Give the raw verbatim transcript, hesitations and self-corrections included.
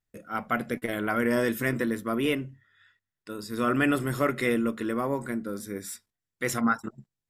eh, aparte que a la vereda del frente les va bien, entonces, o al menos mejor que lo que le va a Boca, entonces pesa más, ¿no?